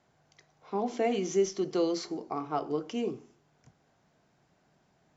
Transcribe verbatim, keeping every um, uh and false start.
how fair is this to those who are hardworking